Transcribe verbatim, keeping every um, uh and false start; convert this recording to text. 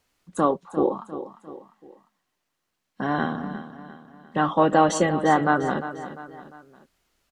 走破啊，然后到现在慢慢